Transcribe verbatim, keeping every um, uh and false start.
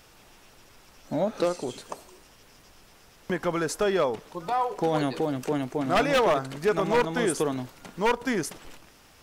Вот так вот. Бля, стоял. Куда? Понял, понял, понял, понял. Налево, где-то норд-ист. Норд-ист.